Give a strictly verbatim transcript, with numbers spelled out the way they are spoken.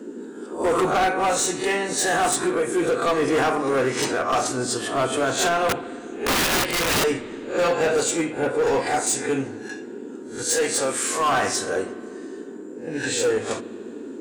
Welcome back once again to house of good great food dot com. If you haven't already, click that button and subscribe to our channel. Bell pepper, sweet pepper or capsicum potato fry today. Let me just show you a couple.